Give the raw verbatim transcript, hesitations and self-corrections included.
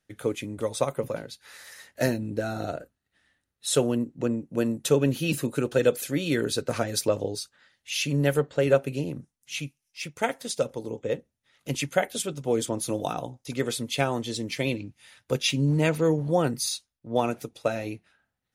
coaching girls soccer players. And uh, so when, when, when Tobin Heath, who could have played up three years at the highest levels, she never played up a game. She, she practiced up a little bit, and she practiced with the boys once in a while to give her some challenges in training, but she never once wanted to play